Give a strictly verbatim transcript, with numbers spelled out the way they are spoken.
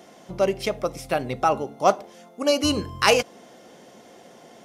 अन्तरिक्ष प्रतिष्ठान नेपालको कद कुनै दिन आइ